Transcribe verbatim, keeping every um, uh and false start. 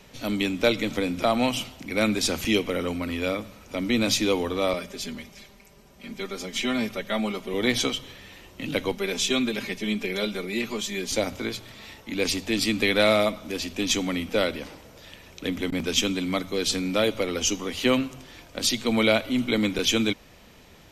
ambiental que enfrentamos, gran desafío para la humanidad, también ha sido abordada este semestre. Entre otras acciones, destacamos los progresos en la cooperación de la gestión integral de riesgos y desastres y la asistencia integrada de asistencia humanitaria, la implementación del marco de Sendai para la subregión, así como la implementación del